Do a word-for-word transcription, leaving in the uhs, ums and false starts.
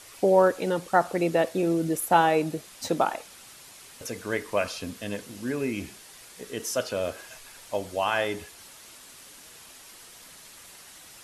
for in a property that you decide to buy? That's a great question. And it really, it's such a, a wide